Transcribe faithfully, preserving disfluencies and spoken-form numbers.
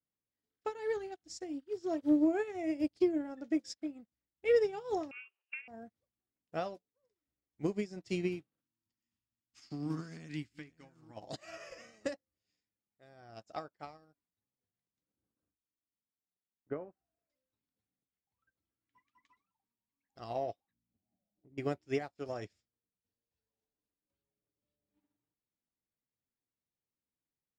But I really have to say, he's like way cuter on the big screen. Maybe they all are. Well, movies and T V, pretty fake overall. uh, it's our car. Go. Oh, you went to the afterlife.